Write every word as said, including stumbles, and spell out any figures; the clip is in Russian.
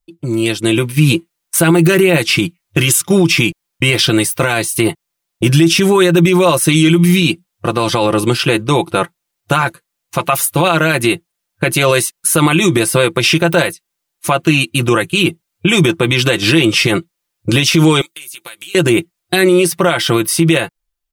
нежной любви, самой горячей, трескучей, бешеной страсти. И для чего я добивался ее любви, продолжал размышлять доктор. Так, фатовства ради. Хотелось самолюбие свое пощекотать. Фаты и дураки любят побеждать женщин. Для чего им эти победы, они не спрашивают себя.